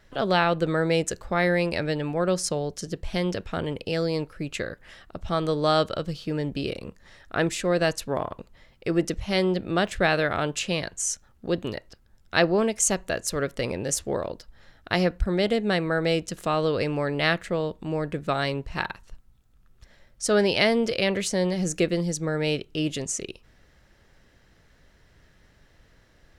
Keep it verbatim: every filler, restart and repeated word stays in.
allowed the mermaid's acquiring of an immortal soul to depend upon an alien creature, upon the love of a human being. I'm sure that's wrong. It would depend much rather on chance, wouldn't it? I won't accept that sort of thing in this world. I have permitted my mermaid to follow a more natural, more divine path. So in the end, Anderson has given his mermaid agency.